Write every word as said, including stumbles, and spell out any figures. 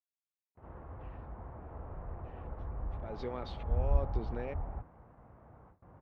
Fazer umas fotos, né?